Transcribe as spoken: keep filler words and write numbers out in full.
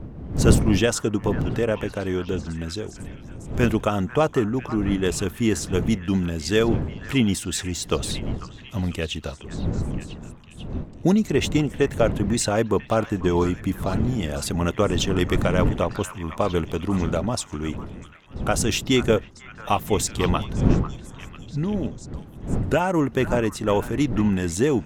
să slujească după puterea pe care i-o dă Dumnezeu. Pentru ca în toate lucrurile să fie slăvit Dumnezeu prin Iisus Hristos. Am încheiat citatul. Unii creștini cred că ar trebui să aibă parte de o epifanie asemănătoare celei pe care a avut apostolul Pavel pe drumul Damascului, ca să știe că a fost chemat. Nu! Darul pe care ți l-a oferit Dumnezeu